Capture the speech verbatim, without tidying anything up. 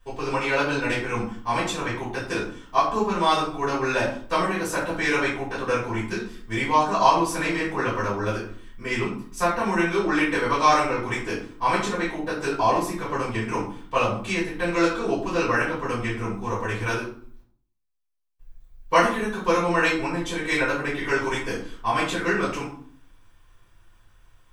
முப்பது மணி அளவில் நடைபெறும் அமைச்சரவை கூட்டத்தில் அக்டோபர் மாதம் கூட உள்ள தமிழக சட்டப்பேரவை கூட்டத்தொடர் குறித்து விரிவாக ஆலோசனை மேற்கொள்ளப்பட உள்ளது. மேலும் சட்டம் ஒழுங்கு உள்ளிட்ட விவகாரங்கள் குறித்து அமைச்சரவை கூட்டத்தில் ஆலோசிக்கப்படும் என்றும் பல முக்கிய திட்டங்களுக்கு ஒப்புதல் வழங்கப்படும் என்றும் கூறப்படுகிறது. வடகிழக்கு பருவமழை முன்னெச்சரிக்கை நடவடிக்கைகள் குறித்து அமைச்சர்கள் மற்றும்